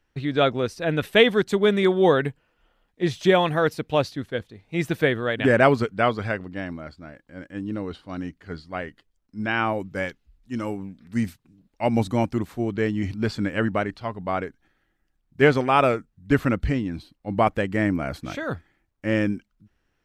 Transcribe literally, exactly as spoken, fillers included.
Hugh Douglas. And the favorite to win the award is Jalen Hurts at plus two fifty. He's the favorite right now. Yeah, that was a, that was a heck of a game last night. And, and you know, it's funny because, like, now that, you know, we've almost gone through the full day and you listen to everybody talk about it, there's a lot of different opinions about that game last night. Sure. And